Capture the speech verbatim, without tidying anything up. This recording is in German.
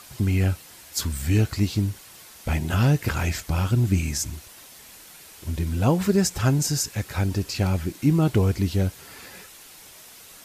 mehr zu wirklichen, beinahe greifbaren Wesen. Und im Laufe des Tanzes erkannte Tjawe immer deutlicher,